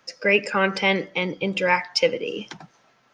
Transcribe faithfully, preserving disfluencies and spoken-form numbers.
great content and interactivity.